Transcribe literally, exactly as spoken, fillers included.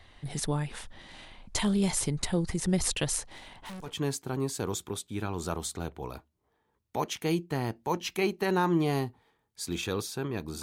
his wife. Taliesin told his mistress. Na opačné straně se rozprostíralo zarostlé pole. Počkejte, počkejte na mě, slyšel jsem, jak